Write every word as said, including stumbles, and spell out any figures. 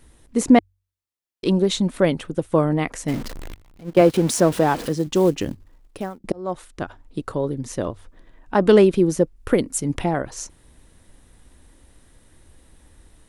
This man spoke English and French with a foreign accent, and gave himself out as a Georgian. Count Galofta, he called himself. I believe he was a prince in Paris.